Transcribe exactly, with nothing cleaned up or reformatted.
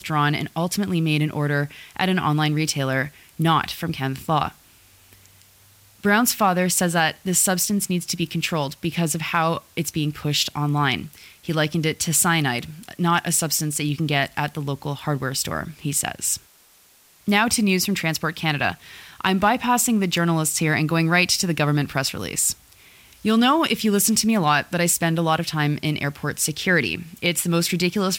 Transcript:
drawn and ultimately made an order at an online retailer, not from Kenneth Law. Brown's father says that this substance needs to be controlled because of how it's being pushed online. He likened it to cyanide, not a substance that you can get at the local hardware store, he says. Now to news from Transport Canada. I'm bypassing the journalists here and going right to the government press release. You'll know if you listen to me a lot that I spend a lot of time in airport security. It's the most ridiculous